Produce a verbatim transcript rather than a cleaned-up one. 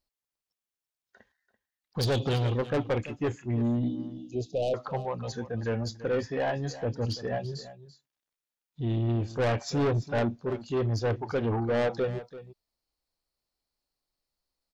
Pues al primer Rock al Parque que fui, yo estaba como, no sé, tendría unos trece años, catorce años, y fue accidental porque en esa época yo jugaba tenis